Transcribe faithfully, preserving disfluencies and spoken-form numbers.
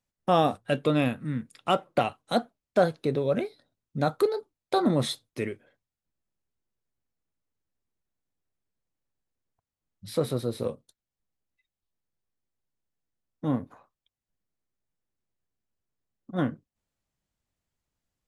ああ、えっとね、うん。あった。あったけど、あれなくなったのも知ってる。そうそうそうそう。うん。うん。